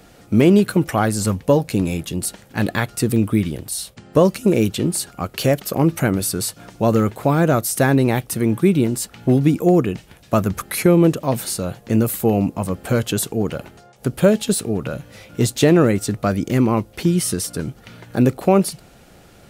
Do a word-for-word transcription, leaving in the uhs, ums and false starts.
mainly comprises of bulking agents and active ingredients. Bulking agents are kept on premises while the required outstanding active ingredients will be ordered by the procurement officer in the form of a purchase order. The purchase order is generated by the M R P system and the quantity